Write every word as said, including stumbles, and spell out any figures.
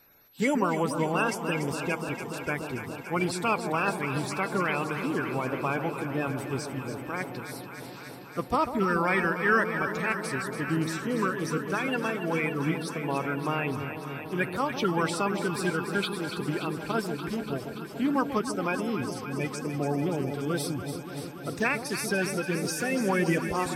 Humor was the last thing the skeptic expected. When he stopped laughing, he stuck around to hear why the Bible condemns this evil practice. The popular writer Eric Metaxas believes humor is a dynamite way to reach the modern mind. In a culture where some consider Christians to be unpleasant people, humor puts them at ease and makes them more willing to listen. Metaxas says that in the same way the Apostle